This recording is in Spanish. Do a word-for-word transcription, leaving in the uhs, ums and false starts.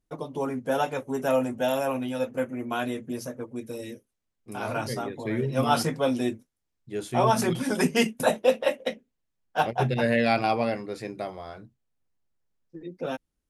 con tu olimpiada que fuiste a la olimpiada de los niños de preprimaria y piensas que fuiste a No, que arrasar yo por soy ahí. Y un aún así man. perdiste. Yo soy Aún un así man. perdiste. A que te deje ganar para que no te sientas mal. Sí, claro.